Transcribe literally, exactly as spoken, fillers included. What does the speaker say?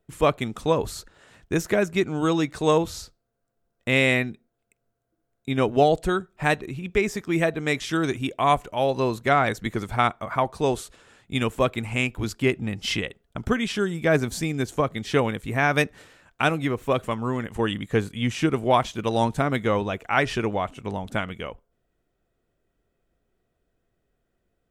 fucking close. This guy's getting really close, and you know, Walter had he basically had to make sure that he offed all those guys because of how how close, you know, fucking Hank was getting and shit. I'm pretty sure you guys have seen this fucking show, and if you haven't, I don't give a fuck if I'm ruining it for you because you should have watched it a long time ago, like I should have watched it a long time ago.